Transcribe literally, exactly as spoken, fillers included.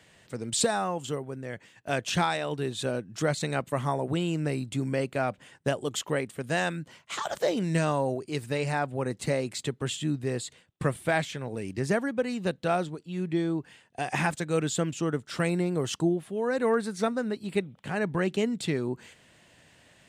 for themselves, or when their uh, child is uh, dressing up for Halloween, they do makeup that looks great for them. How do they know if they have what it takes to pursue this professionally? Does everybody that does what you do uh, have to go to some sort of training or school for it, or is it something that you could kind of break into?